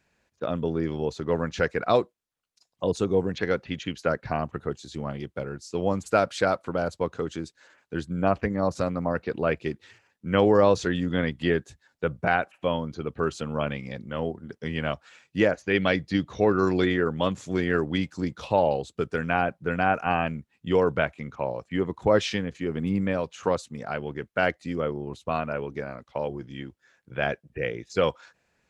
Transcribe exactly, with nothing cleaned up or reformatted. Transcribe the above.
It's unbelievable. So go over and check it out. Also, go over and check out teach hoops dot com for coaches who want to get better. It's the one-stop shop for basketball coaches. There's nothing else on the market like it. Nowhere else are you going to get the bat phone to the person running it. No, you know, yes, they might do quarterly or monthly or weekly calls, but they're not, they're not on your beck and call. If you have a question, if you have an email, trust me, I will get back to you. I will respond. I will get on a call with you that day. So